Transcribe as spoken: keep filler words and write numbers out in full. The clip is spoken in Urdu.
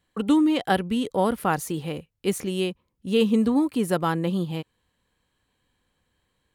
اردو میں عربی اور فارسی ہے اس لیے یہ ہندؤں کی زبان نہیں ہے۔